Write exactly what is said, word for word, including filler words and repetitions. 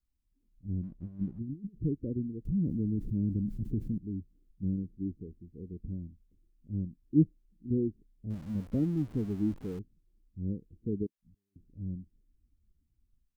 And, and we need to take that into account when we're trying to efficiently manage resources over time. Um, if there's uh, an abundance of a resource, right, so that um,